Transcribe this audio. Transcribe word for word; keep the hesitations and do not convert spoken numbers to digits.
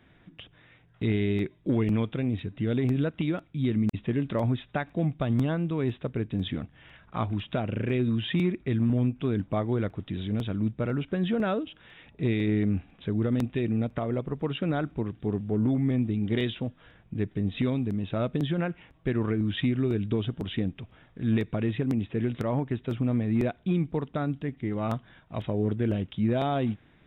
eh, o en otra iniciativa legislativa, y el Ministerio del Trabajo está acompañando esta pretensión, ajustar, reducir el monto del pago de la cotización a salud para los pensionados, eh, seguramente en una tabla proporcional por, por volumen de ingreso de pensión, de mesada pensional, pero reducirlo del doce por ciento. ¿Le parece al Ministerio del Trabajo que esta es una medida importante que va a favor de la equidad y